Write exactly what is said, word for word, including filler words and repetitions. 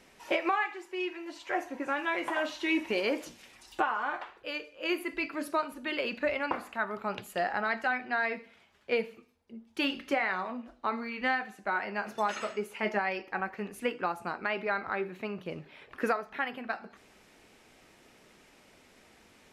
It might just be even the stress, because I know it sounds stupid, but it is a big responsibility putting on this carol concert, and I don't know if deep down I'm really nervous about it, and that's why I've got this headache and I couldn't sleep last night. Maybe I'm overthinking, because I was panicking about the